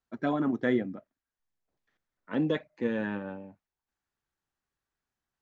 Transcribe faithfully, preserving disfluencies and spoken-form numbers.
وقتها وانا متيم بقى. عندك آه،